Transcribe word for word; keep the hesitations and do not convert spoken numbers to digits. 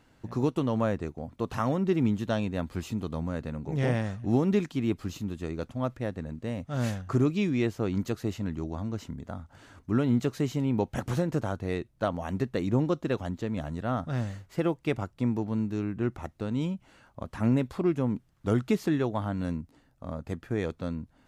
그것도 넘어야 되고 또 당원들이 민주당에 대한 불신도 넘어야 되는 거고 예. 의원들끼리의 불신도 저희가 통합해야 되는데 예. 그러기 위해서 인적쇄신을 요구한 것입니다. 물론 인적쇄신이 뭐 백 퍼센트 다 됐다 뭐 안 됐다 이런 것들의 관점이 아니라 예. 새롭게 바뀐 부분들을 봤더니 어, 당내 풀을 좀 넓게 쓰려고 하는 어, 대표의 어떤